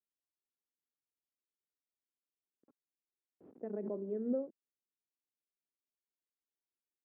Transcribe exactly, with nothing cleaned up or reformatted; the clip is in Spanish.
Te recomiendo